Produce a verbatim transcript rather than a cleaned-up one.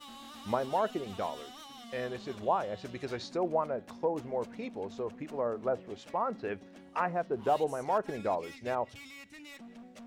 my marketing dollars. And they said, why? I said, because I still want to close more people. So if people are less responsive, I have to double my marketing dollars. Now,